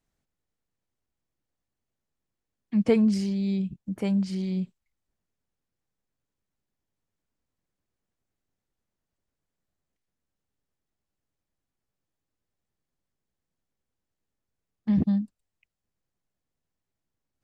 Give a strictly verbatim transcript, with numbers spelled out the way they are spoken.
Entendi, entendi. Uhum.